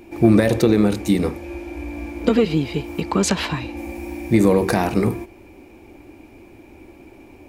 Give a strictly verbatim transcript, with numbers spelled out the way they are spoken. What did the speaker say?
Umberto De Martino. Dove vivi e cosa fai? Vivo a Locarno.